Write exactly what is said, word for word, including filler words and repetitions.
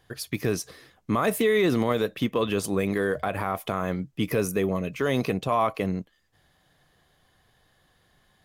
works, because my theory is more that people just linger at halftime because they want to drink and talk, and